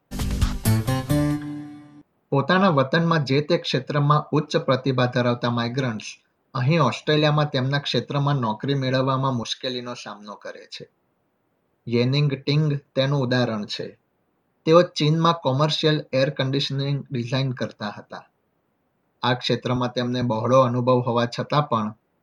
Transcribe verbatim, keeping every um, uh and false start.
પોતાના વતનમાં જે તે ક્ષેત્રમાં ઉચ્ચ પ્રતિભા ધરાવતા માઇગ્રન્ટ્સ અહીં ઓસ્ટ્રેલિયામાં તેમના ક્ષેત્રમાં નોકરી મેળવવામાં મુશ્કેલીનો સામનો કરે છે. યેનિંગ ટિંગ તેનું ઉદાહરણ છે. તેઓ ચીનમાં કોમર્શિયલ એર કન્ડિશનિંગ ડિઝાઇન કરતા હતા. આ ક્ષેત્રમાં તેમને બહોળો અનુભવ હોવા છતાં પણ